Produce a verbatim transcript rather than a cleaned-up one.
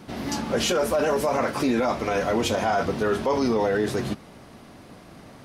I should have, I never thought how to clean it up, and I, I wish I had, but there's bubbly little areas like